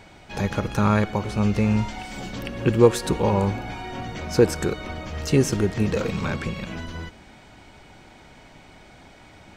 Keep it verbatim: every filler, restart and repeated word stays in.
tiger type or something. It works to all, so it's good. She is a good leader in my opinion.